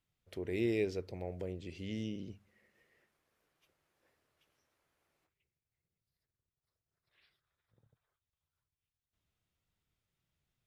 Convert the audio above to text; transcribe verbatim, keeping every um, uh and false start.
natureza, tomar um banho de rio.